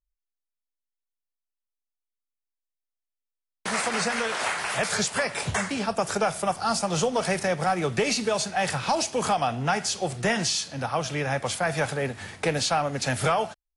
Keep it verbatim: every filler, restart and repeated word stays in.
Van de zender Het Gesprek. En wie had dat gedacht? Vanaf aanstaande zondag heeft hij op Radio Decibel zijn eigen houseprogramma, Nights of Dance. En de house leerde hij pas vijf jaar geleden kennen samen met zijn vrouw.